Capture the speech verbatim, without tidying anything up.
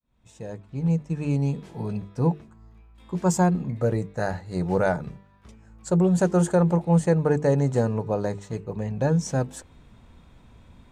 Syakini T V ini untuk kupasan berita hiburan. Sebelum saya teruskan perkongsian berita ini, jangan lupa like, share, komen, dan subscribe.